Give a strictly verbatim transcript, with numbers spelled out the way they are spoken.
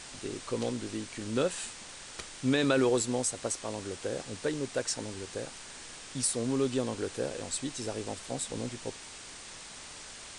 des commandes de véhicules neufs, mais malheureusement ça passe par l'Angleterre, on paye nos taxes en Angleterre, ils sont homologués en Angleterre et ensuite ils arrivent en France au nom du propriétaire.